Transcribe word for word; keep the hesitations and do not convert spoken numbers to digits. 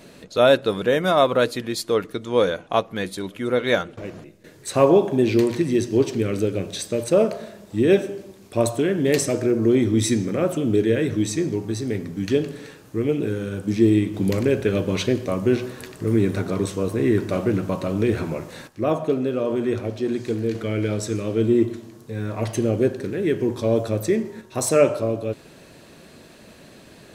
За это время обратились только двое, отметил Кюрегян. Ցավոք մեր ժողովրդից ես ոչ մի արձագանք չստացա եւ փաստորեն միայն Սակրեբլոյի հույսին մնաց ու Մերիայի հույսին, որպեսզի մենք բյուջեն, ուրեմն բյուջեի գումարները տեղաբաշխենք տարբեր ուրեմն ենթակառուցվածքների եւ տարբեր նպատակների համար։ Լավ կլներ, ավելի հաճելի կլներ, կարելի ասել ավելի արդյունավետ կլներ, երբ որ քաղաքացին հասարակ քաղաքացին